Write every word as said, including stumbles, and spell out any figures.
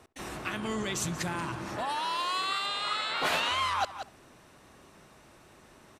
I'm a racing car. Oh!